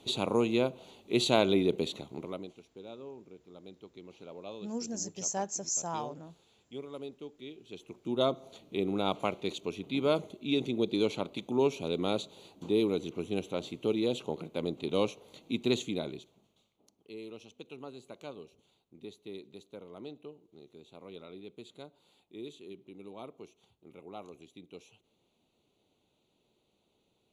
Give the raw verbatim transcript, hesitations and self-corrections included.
Desarrolla esa ley de pesca, un reglamento esperado, un reglamento que hemos elaborado. Нужно записаться в сауну. Y un reglamento que se estructura en una parte expositiva y en cincuenta y dos artículos, además de unas disposiciones transitorias, concretamente dos, y tres finales. Eh, los aspectos más destacados de este, de este reglamento eh, que desarrolla la ley de pesca es, en primer lugar, pues, regular los distintos